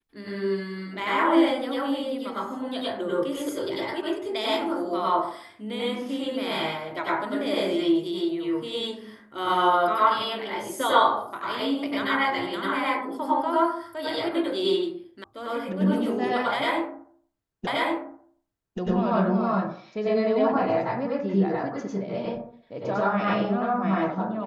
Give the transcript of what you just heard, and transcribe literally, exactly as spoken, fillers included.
Ừm, báo lên giáo viên nhưng mà không nhận được cái sự giải quyết thích đáng và phù hợp. Nên khi mà gặp vấn đề gì thì nhiều khi, ờ, con em lại sợ phải phải nói ra, tại vì nói ra cũng không có có giải quyết được gì, mà tôi thấy có Đúng, nhiều chính như vậy xác. đấy. Đấy. Đúng Đúng rồi, rồi, đúng đúng rồi. rồi. Cho nên nếu mà để giải quyết thì giải quyết triệt để để cho hai em nó hòa thuận nhau.